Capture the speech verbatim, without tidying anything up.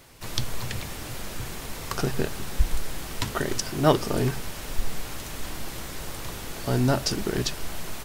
Clip it, create another clone, align that to the grid,